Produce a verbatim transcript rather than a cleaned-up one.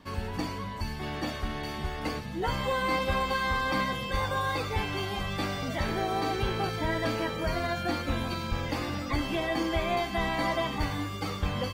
No puedo más, me voy de aquí. Ya no me importa lo que puedas decir. Alguien me dará